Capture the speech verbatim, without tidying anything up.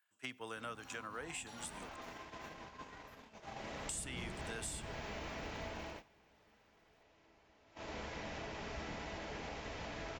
people in other generations received this